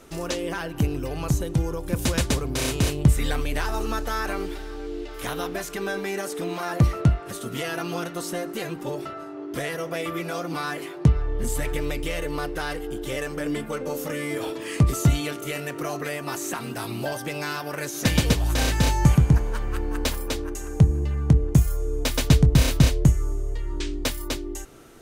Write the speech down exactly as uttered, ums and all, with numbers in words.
Moré a alguien, lo más seguro que fue por mí. Si las miradas mataran, cada vez que me miras con mal, estuviera muerto hace tiempo, pero baby normal. Sé que me quieren matar y quieren ver mi cuerpo frío. Y si él tiene problemas, andamos bien aborrecidos.